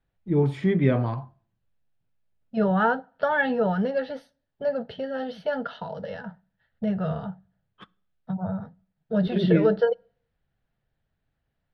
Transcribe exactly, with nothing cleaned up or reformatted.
有区别吗？有啊，当然有啊，那个是那个披萨是现烤的呀，那个，嗯，我去吃，我你你真